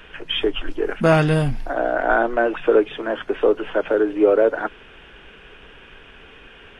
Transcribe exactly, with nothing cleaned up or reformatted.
شکل گرفت. بله. هم از فراکسیون اقتصاد سفر زیارت